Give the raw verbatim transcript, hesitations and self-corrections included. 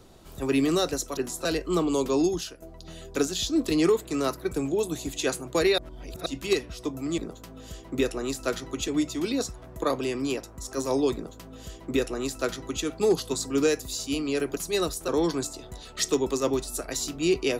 Времена для спортсменов стали намного лучше. Разрешены тренировки на открытом воздухе в частном порядке. Теперь, чтобы мне... Биатлонист также подчеркнул, выйти в лес проблем нет, сказал Логинов. Биатлонист также подчеркнул, что соблюдает все меры спортсменов осторожности, чтобы позаботиться о себе и о